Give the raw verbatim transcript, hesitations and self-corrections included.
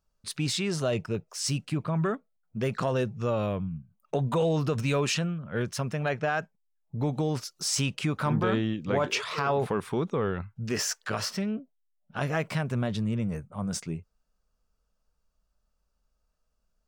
species like the sea cucumber. They call it the um, oh, gold of the ocean or something like that. Google sea cucumber. They, like, watch how... For food or? Disgusting. I, I can't imagine eating it, honestly.